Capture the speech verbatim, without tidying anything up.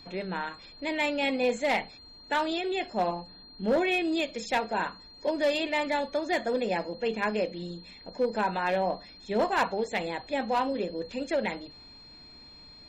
တွင်မှာနှစ်နိုင်ငံနယ်စပ်တောင်ရင်းမြစ်ခေါ်မိုးရေးမြစ်တစ်လျှောက်ကကုန်သွယ်ရေးလမ်းကြောင်းသုံးဆယ်သုံးနေရာကိုပိတ်ထားခဲ့ပြီးအခုအခါမှာတော့ယောဂပိုးဆိုင်ရာပြန့်ပွားမှုတွေကိုထိန်းချုပ်နိုင်ပြီး